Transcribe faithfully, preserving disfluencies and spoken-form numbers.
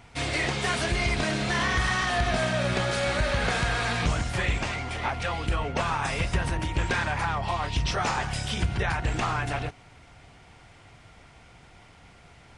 It doesn't even matter. One thing, I don't know why. It doesn't even matter how hard you try. Keep that in mind. I